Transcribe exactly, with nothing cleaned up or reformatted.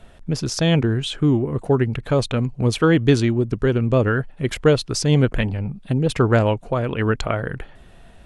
Missus Sanders, who, according to custom, was very busy with the bread and butter, expressed the same opinion, and Mister Rattle quietly retired.